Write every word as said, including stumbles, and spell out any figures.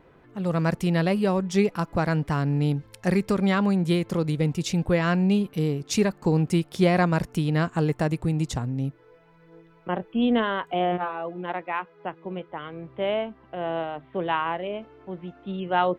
Allora Martina, lei oggi ha quaranta anni. Ritorniamo indietro di venticinque anni e ci racconti chi era Martina all'età di quindici anni. Martina era una ragazza come tante, eh, solare, positiva,